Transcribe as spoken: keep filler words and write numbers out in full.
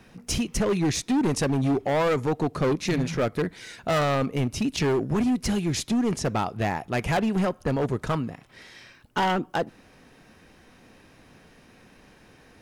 T- tell your students, I mean, you are a vocal coach and instructor um, and teacher. What do you tell your students about that? Like, how do you help them overcome that? Um, I,